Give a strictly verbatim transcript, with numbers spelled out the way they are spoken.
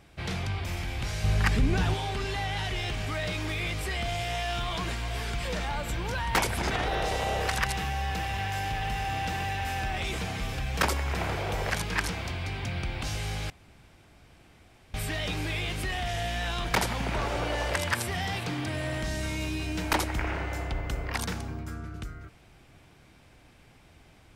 And I won't let it bring me down as it raised me. Take me down, I won't let it take me.